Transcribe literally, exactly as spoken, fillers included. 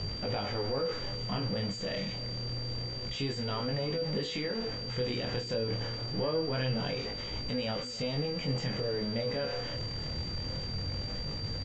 about her work on Wednesday. She is nominated this year for the episode Whoa, What a Night in the Outstanding Contemporary Makeup